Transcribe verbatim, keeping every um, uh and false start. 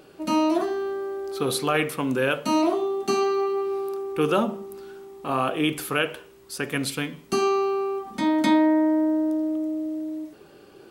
So slide from there to the uh, eighth fret, second string.